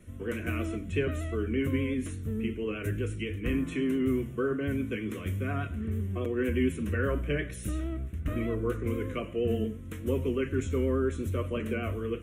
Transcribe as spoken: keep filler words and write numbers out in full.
We're going to have some tips for newbies, people that are just getting into bourbon, things like that. Uh, we're going to do some barrel picks, and we're working with a couple local liquor stores and stuff like that. We're looking